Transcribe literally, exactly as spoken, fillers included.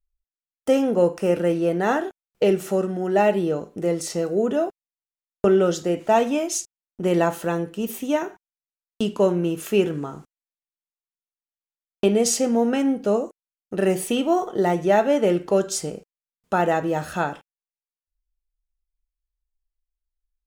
Tengo que rellenar el formulario del seguro con los detalles de la franquicia y con mi firma. En ese momento recibo la llave del coche para viajar.